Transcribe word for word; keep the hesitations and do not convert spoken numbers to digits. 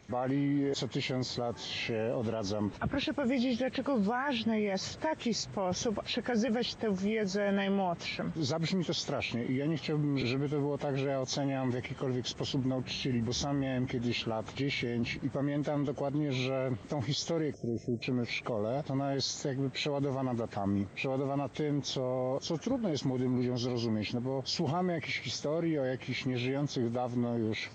Bali co tysiąc lat się odradzam. A proszę powiedzieć, dlaczego ważne jest w taki sposób przekazywać tę wiedzę najmłodszym? Zabrzmi to strasznie i ja nie chciałbym, żeby to było tak, że ja oceniam w jakikolwiek sposób nauczycieli, bo sam miałem kiedyś lat dziesięć i pamiętam dokładnie, że tą historię, której się uczymy w szkole, to ona jest jakby przeładowana datami, przeładowana tym, co, co trudno jest młodym ludziom zrozumieć, no bo słuchamy jakichś historii o jakichś nieżyjących dawno już